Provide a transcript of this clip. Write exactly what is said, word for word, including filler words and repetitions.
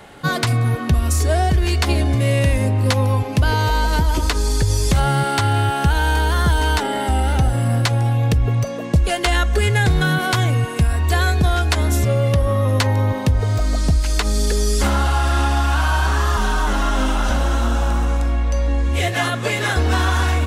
Celui qui me combat, yende apwina ngai atango nyonso. Yende apwina ngai.